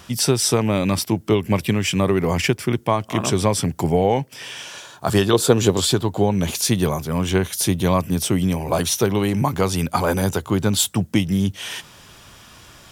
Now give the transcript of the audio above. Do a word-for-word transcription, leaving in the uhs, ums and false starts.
Více jsem nastoupil k Martinovi Šinarovi do Hachette Filipáky, ano. Převzal jsem Quo a věděl jsem, že prostě to Quo nechci dělat, jo? Že chci dělat něco jiného, lifestyleový magazín, ale ne takový ten stupidní,